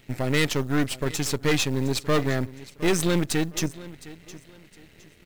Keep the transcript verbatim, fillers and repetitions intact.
and financial groups' participation in this program is limited to